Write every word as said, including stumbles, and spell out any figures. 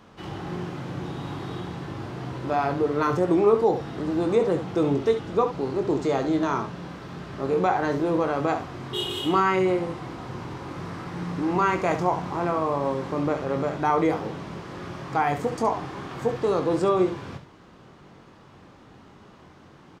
và làm theo đúng lối cổ. Chúng tôi biết được từng tích gốc của cái tủ chè như thế nào. Và cái bệ này chúng tôi gọi là bệ mai mai cài thọ, hay là còn bệ là bệ đào đẻo cài phúc thọ. Phúc tức là con rơi.